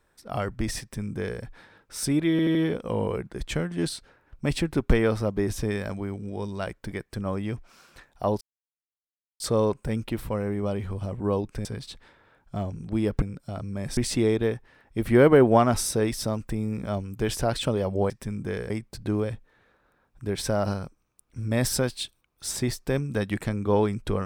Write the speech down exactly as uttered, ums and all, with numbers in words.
are visiting the city or the churches, make sure to pay us a visit, and we would like to get to know you. Also, thank you for everybody who have wrote message. Um, we appreciate it. If you ever want to say something, um, there's actually a way in the way to do it. There's a message system that you can go into our